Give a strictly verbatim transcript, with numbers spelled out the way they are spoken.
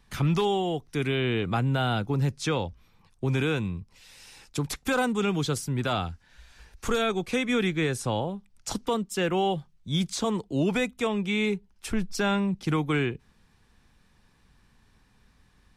감독들을 만나곤 했죠. 오늘은 좀 특별한 분을 모셨습니다. 프로야구 케이비오 리그에서 첫 번째로 이천오백 경기 출장 기록을